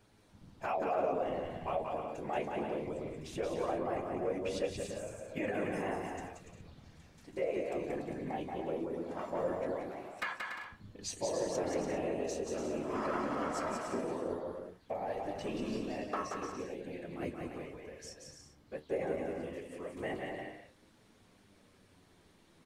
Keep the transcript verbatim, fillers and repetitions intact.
Hello and welcome to Microwave Show by Microwave Shit. You don't have to. Today I'm going to be microwaving a hard drive. As far as I know, this is only done before by the team that this is a good idea to microwave this. But they only did it for a minute.